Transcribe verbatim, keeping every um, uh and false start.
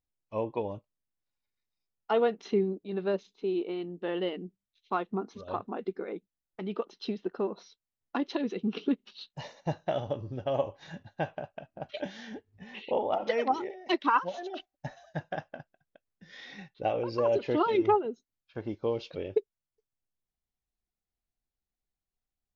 Oh, go on. I went to university in Berlin for five months as part Right. of my degree, and you got to choose the course. I chose English. Oh no. Well, I Do you know mean, what? yeah, I why passed. not? That I was a passed with flying tricky, colours. tricky course for you.